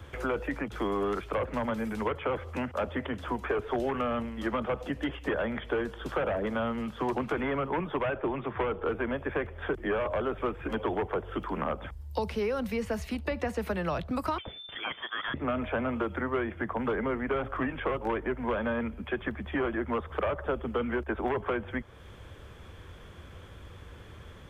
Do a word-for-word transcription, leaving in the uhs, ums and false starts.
Artikel zu Straßennamen in den Ortschaften, Artikel zu Personen, jemand hat Gedichte eingestellt zu Vereinen, zu Unternehmen und so weiter und so fort. Also im Endeffekt, ja, alles, was mit der Oberpfalz zu tun hat. Okay, und wie ist das Feedback, das ihr von den Leuten bekommt? Anscheinend darüber, ich bekomme da immer wieder Screenshot, wo irgendwo einer in ChatGPT halt irgendwas gefragt hat und dann wird das Oberpfalz